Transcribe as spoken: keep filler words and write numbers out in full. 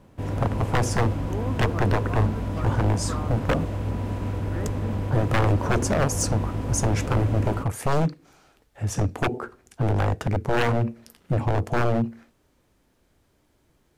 by Professor Doktor Doktor Johannes Huber. Ein, ein kurzer Auszug aus seiner spannenden Biografie. Er ist in Bruck an der Leitha geboren, in Hollbrunn,